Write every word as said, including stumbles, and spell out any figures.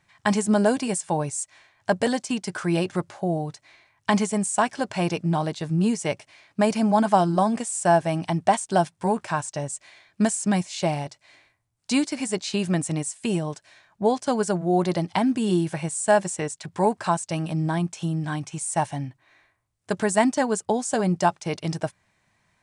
and his melodious voice, ability to create rapport, and his encyclopedic knowledge of music made him one of our longest-serving and best-loved broadcasters, Miz Smith shared. Due to his achievements in his field, Walter was awarded an M B E for his services to broadcasting in nineteen ninety-seven. The presenter was also inducted into the